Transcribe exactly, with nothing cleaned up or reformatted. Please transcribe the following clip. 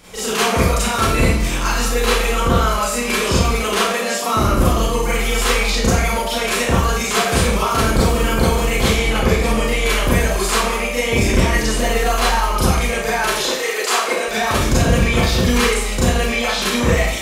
It's a moment for time, man. I just been living online. My city don't show me no love, and that's fine. Follow the radio stations, I got more plays than all of these rappers combined. I'm going, I'm going again. I've been going in. I'm fed up with so many things. You gotta just let it all out. I'm talking about the shit they've been talking about. Telling me I should do this, telling me I should do that.